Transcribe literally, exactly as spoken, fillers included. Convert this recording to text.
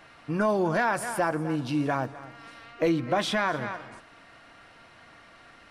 نوحه از سر میگیرد. ای بشر